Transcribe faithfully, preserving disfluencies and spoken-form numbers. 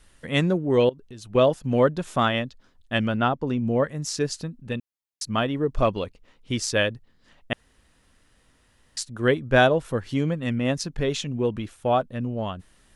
In the world is wealth more defiant and monopoly more insistent than its mighty republic, he said. And the next great battle for human emancipation will be fought and won.